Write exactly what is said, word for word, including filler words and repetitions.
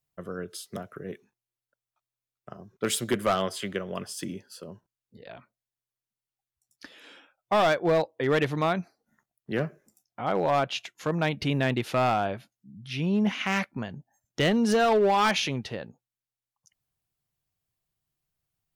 However, it's not great. Um, there's some good violence you're going to want to see. So yeah. All right. Well, are you ready for mine? Yeah. I watched from nineteen ninety-five, Gene Hackman, Denzel Washington.